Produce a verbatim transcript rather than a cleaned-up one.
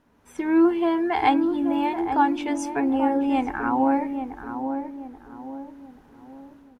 through him, and he lay unconscious for nearly an hour.